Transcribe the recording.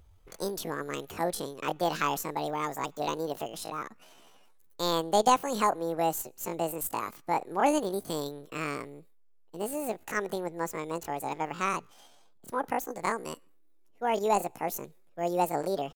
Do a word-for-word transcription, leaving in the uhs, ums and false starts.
into online coaching, I did hire somebody where I was like, dude, I need to figure shit out. And they definitely helped me with some business stuff. But more than anything, um, and this is a common thing with most of my mentors that I've ever had, it's more personal development. Who are you as a person? Who are you as a leader?